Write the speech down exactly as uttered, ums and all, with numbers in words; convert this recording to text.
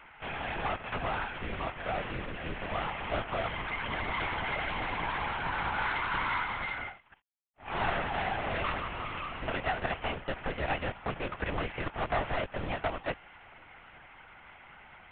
Друзья, возвращаемся в студию радио «Спутник». Прямой эфир продолжается. Меня зовут